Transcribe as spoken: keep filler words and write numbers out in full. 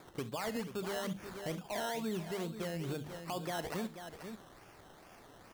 provided for them, and all these different things, and how God